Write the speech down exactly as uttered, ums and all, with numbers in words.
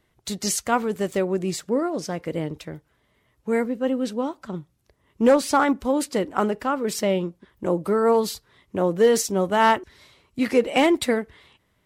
to discover that there were these worlds I could enter where everybody was welcome. No sign posted on the cover saying, no girls, no this, no that. You could enter,